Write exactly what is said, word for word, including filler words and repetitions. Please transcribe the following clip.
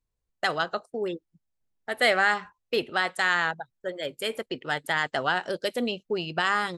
แต่ว่าก็คุยเข้าใจว่าปิดวาจาแบบส่วนใหญ่เจ๊จะปิดวาจาแต่ว่าเออก็จะมีคุยบ้าง